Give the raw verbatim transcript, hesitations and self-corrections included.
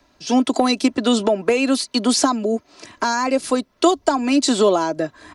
Junto com a equipe dos bombeiros e do SAMU, a área foi totalmente isolada.